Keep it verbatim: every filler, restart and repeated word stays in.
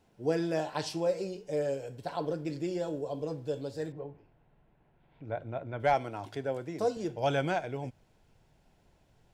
ولا عشوائي بتاع امراض جلديه وامراض مسالك بوليه؟ لا، نبيع من عقيده ودين. طيب علماء لهم